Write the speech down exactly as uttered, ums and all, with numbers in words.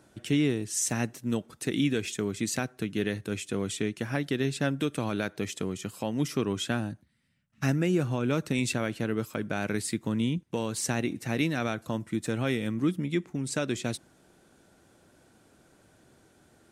که صد نقطه‌ای داشته باشی، صد تا گره داشته باشه که هر گرهش هم دو تا حالت داشته باشه، خاموش و روشن، همه ی حالات این شبکه رو بخوای بررسی کنی با سریع ترین ابر کامپیوترهای امروز میگه پانصد و شصت